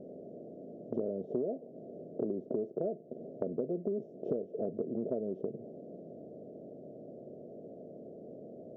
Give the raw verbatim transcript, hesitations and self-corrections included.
Jalan Surau, Police Coast Guard, and Methodist Church of the Incarnation.